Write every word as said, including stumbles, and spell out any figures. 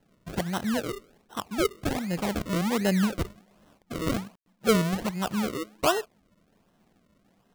Đọc ngoại ngữ, họ biết cho người ta đọc đến một lần nữa. Đừng đọc ngoại ngữ quá.